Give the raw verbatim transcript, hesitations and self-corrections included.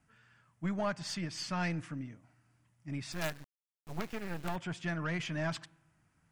we want to see a sign from you. And he said, a wicked and adulterous generation asks